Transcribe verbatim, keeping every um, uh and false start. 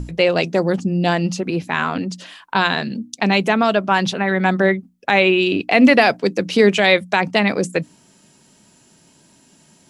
They like, there was none to be found. Um, and I demoed a bunch. And I remember I ended up with the PureDrive. Back then it was the